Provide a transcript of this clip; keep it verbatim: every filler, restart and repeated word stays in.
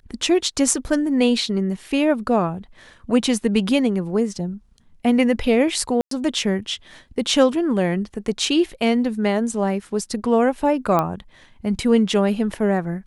The church disciplined the nation in the fear of God, which is the beginning of wisdom. And in the parish schools of the church, the children learned that the chief end of man's life was to glorify God and to enjoy Him forever.